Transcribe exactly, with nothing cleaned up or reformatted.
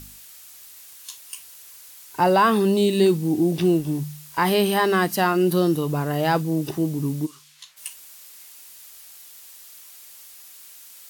Ala ahụ niile bụ ugwu ugwu, ahịhịa na-acha ndụ ndụ gbara ya bụ ugwu gburugburu.